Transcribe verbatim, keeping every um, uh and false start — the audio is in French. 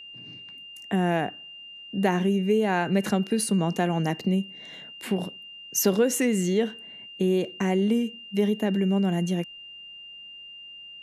euh, d'arriver à mettre un peu son mental en apnée pour se ressaisir et aller véritablement dans la direction